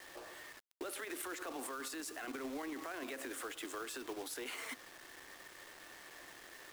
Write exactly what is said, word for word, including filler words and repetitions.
Let's read the first couple verses, and I'm going to warn you, you're probably going to get through the first two verses, but we'll see.